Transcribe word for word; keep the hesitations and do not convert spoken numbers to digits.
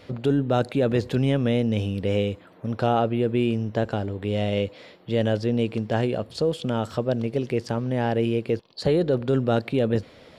अब्दुल बाकी अब इस दुनिया में नहीं रहे, उनका अभी अभी इंतकाल हो गया है। यह नाज़रीन एक इंतहाई अफसोसनाक ख़बर निकल के सामने आ रही है कि सैयद अब्दुल बाकी अब